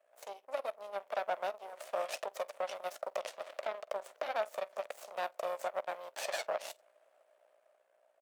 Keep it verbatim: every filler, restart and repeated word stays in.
Zagadnieniem prawa mediów w sztuce tworzenia skutecznych trendów oraz refleksji nad zawodami przyszłości.